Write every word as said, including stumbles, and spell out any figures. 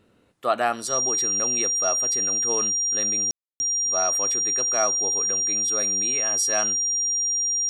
Tọa đàm do Bộ trưởng Nông nghiệp và Phát triển Nông thôn Lê Minh Hoan và Phó Chủ tịch cấp cao của Hội đồng Kinh doanh Mỹ-a sê an